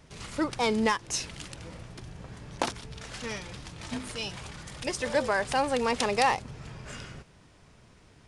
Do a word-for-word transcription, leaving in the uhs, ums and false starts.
Fruit and nut. Hmm, let's see. Mister Goodbar sounds like my kind of guy.